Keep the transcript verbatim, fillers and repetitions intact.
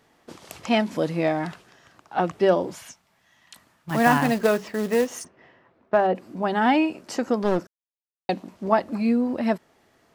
pamphlet here of bills. My We're God. not going to go through this, but when I took a look at what you have